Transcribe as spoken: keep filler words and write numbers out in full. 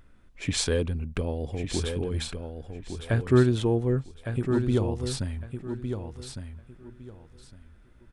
she said in a dull, hopeless voice. Dull, hopeless After voice. it is over, After it will it be all over, the same. It will be all the same. It will be all the same.